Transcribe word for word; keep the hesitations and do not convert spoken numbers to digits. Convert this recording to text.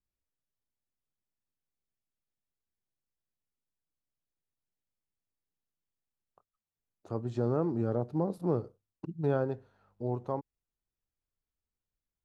Tabii canım, yaratmaz mı? Yani ortam